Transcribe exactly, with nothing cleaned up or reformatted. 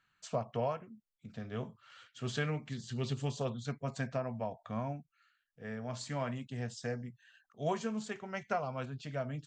satisfatório, entendeu? Se você não, quis- se você for sozinho, você pode sentar no balcão. É uma senhorinha que recebe. Hoje eu não sei como é que tá lá, mas antigamente